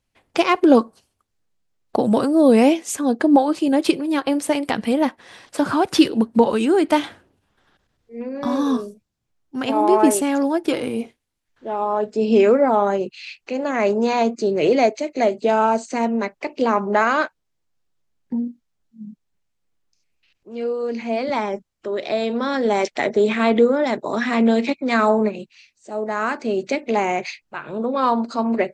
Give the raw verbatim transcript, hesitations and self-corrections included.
cái áp lực của mỗi người ấy, xong rồi cứ mỗi khi nói chuyện với nhau em sao em cảm thấy là sao khó chịu bực bội dữ vậy ta. Ồ, Ừm, mà em không biết vì rồi, sao luôn á chị. rồi chị hiểu rồi. Cái này nha, chị nghĩ là chắc là do sa mặt cách lòng đó. Ừ. Như thế là tụi em á, là tại vì hai đứa là ở hai nơi khác nhau này, sau đó thì chắc là bận đúng không, không rạch